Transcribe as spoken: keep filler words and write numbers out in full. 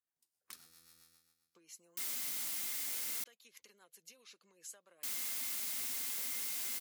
Пояснил. Таких тринадцать девушек мы и собрали.